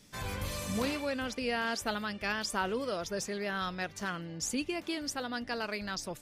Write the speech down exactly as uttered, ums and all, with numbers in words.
Muy buenos días, Salamanca. Saludos de Silvia Merchan. Sigue aquí en Salamanca la reina Sofía.